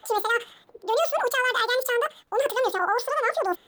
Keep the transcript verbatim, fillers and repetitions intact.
Ki mesela görüyorsun o çağlarda ergenlik çağında onu hatırlamıyorsun. O, o sırada ne yapıyordu?